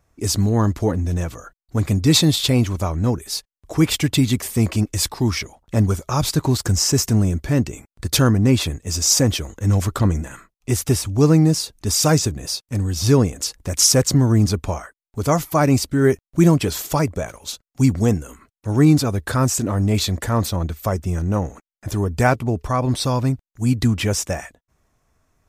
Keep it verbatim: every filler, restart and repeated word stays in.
is more important than ever. When conditions change without notice, quick strategic thinking is crucial. And with obstacles consistently impending, determination is essential in overcoming them. It's this willingness, decisiveness, and resilience that sets Marines apart. With our fighting spirit, we don't just fight battles, we win them. Marines are the constant our nation counts on to fight the unknown. And through adaptable problem solving, we do just that.